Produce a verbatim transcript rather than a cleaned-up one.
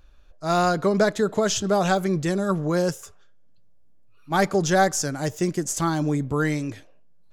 Uh, going back to your question about having dinner with Michael Jackson, I think it's time we bring